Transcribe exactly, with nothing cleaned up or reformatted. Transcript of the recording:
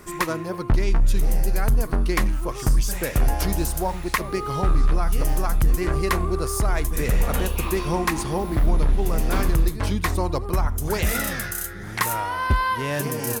But I never gave to you, nigga, I never gave you fucking respect. Judas walked with the big homie, blocked the block and then hit him with a side bet. I bet the big homie's homie wanna pull a nine and leave Judas on the block wet. Nah, yeah, nigga.